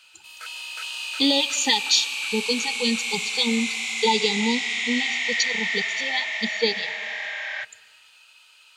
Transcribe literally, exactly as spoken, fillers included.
Lake Zach, The Consequence of Sound, la llamó una escucha reflexiva y seria.